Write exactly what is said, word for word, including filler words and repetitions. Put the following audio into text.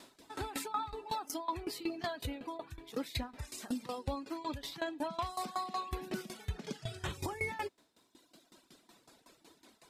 可装模作样的结果，就像残破光秃的山头。